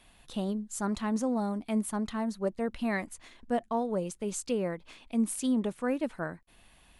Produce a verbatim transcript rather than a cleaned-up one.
came sometimes alone and sometimes with their parents, but always they stared and seemed afraid of her.